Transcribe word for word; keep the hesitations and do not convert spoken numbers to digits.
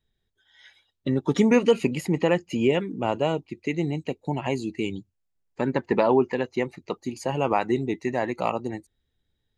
النيكوتين بيفضل في الجسم تلات أيام، بعدها بتبتدي إن أنت تكون عايزه تاني. فأنت بتبقى أول تلات أيام في التبطيل سهلة، بعدين بيبتدي عليك أعراض الانسحاب.